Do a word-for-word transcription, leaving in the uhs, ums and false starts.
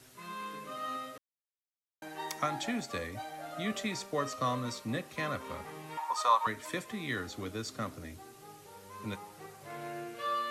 On Tuesday, U T sports columnist Nick Canepa will celebrate fifty years with this company.